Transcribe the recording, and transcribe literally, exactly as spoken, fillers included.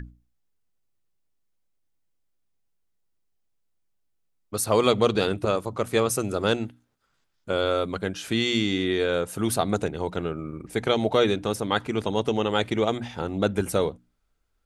بس هقول لك برضه، يعني انت فكر فيها مثلا زمان، آه، ما كانش فيه آه، فلوس عامة. يعني هو كان الفكرة مقايضة، انت مثلا معاك كيلو طماطم وانا معاك كيلو قمح، هنبدل سوا.